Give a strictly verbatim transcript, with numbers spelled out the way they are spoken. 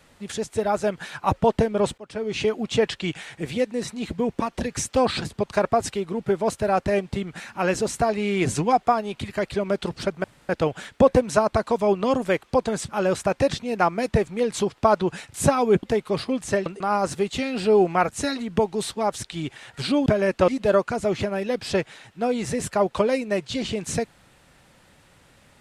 wszyscy razem, a potem rozpoczęły się ucieczki. W jednym z nich był Patryk Stosz z podkarpackiej grupy Woster A T M Team, ale zostali złapani kilka kilometrów przed metą. Potem zaatakował Norweg, potem, ale ostatecznie na metę w Mielcu wpadł cały w tej koszulce. A zwyciężył Marceli Bogusławski w żółtym peleton. Lider okazał się najlepszy, no i zyskał kolejne dziesięć sekund.